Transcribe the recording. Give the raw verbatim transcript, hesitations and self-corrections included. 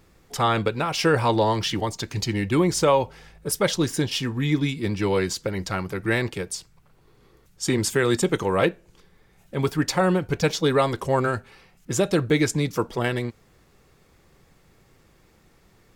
time, but not sure how long she wants to continue doing so, especially since she really enjoys spending time with her grandkids. Seems fairly typical, right? And with retirement potentially around the corner, is that their biggest need for planning?